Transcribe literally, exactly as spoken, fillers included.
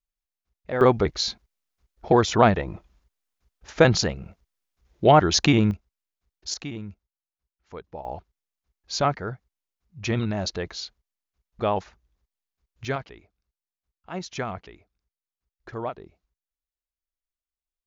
aerobics, horse riding, fencing, water skiing, skiing, football, soccer, gymnastics, golf, jockey, ice jockey, karate.